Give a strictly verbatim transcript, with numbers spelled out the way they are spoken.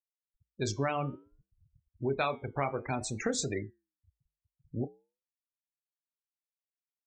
is ground without the proper concentricity,